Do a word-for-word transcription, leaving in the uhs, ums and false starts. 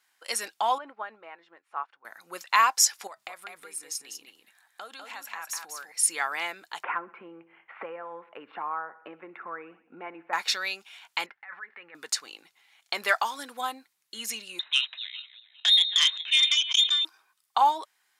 is an all-in-one management software with apps for every, every business, business need. need. Odoo, Odoo has, has apps, apps for C R M, accounting, sales, H R, inventory, manufacturing, and everything in between. And they're all in one, easy to use. All